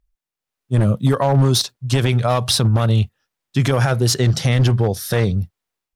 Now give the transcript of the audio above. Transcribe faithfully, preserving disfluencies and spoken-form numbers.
You know, you're almost giving up some money to go have this intangible thing